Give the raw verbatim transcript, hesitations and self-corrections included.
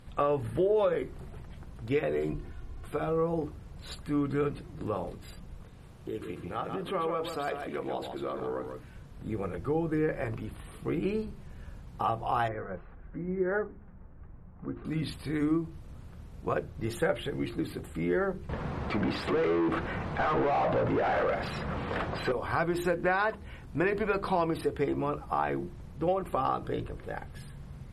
avoid getting federal student loans. If you've not been to our website, freedom law school dot org, you want to go there and be free of I R S fear, which leads to what? Deception, which leads to fear, to be slave and robbed of the I R S. So having said that, many people call me and say, Payman, I don't file and pay income tax.